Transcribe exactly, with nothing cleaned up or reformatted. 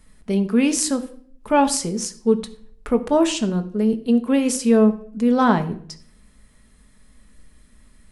The increase of crosses would proportionately increase your delight.